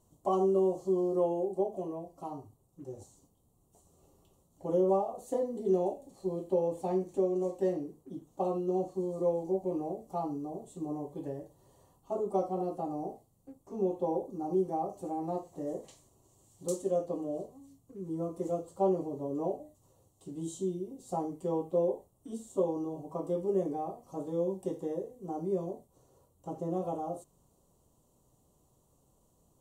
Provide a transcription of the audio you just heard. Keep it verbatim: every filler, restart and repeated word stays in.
万能風炉ごこの缶です。これは千里の封筒三峡の剣一般の風炉ごこの缶の下の句で、遥か彼方の雲と波が連なってどちらとも見分けがつかぬほどの厳しい三峡と一艘の帆掛け船が風を受けて波を立てながら